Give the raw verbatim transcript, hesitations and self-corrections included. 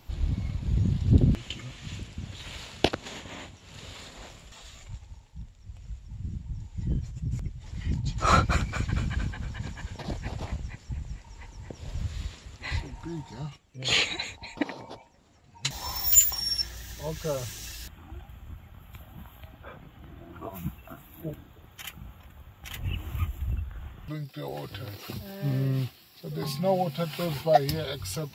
Yeah. Okay. Drink the water. Mm. So there's no water close by here except